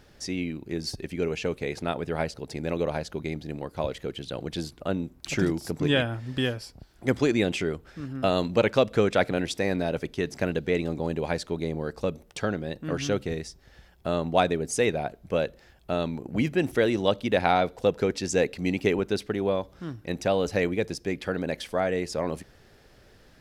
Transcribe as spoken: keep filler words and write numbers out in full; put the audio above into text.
see is if you go to a showcase, not with your high school team. They don't go to high school games anymore. College coaches don't, which is untrue completely. Yeah, B S. Completely untrue. Mm-hmm. Um, but a club coach, I can understand that if a kid's kind of debating on going to a high school game or a club tournament mm-hmm. or showcase, um, why they would say that. But um, we've been fairly lucky to have club coaches that communicate with us pretty well hmm. and tell us, hey, we got this big tournament next Friday, so I don't know if